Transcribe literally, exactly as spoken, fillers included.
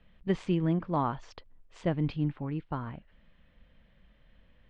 The Sea Link lost, seventeen forty-five.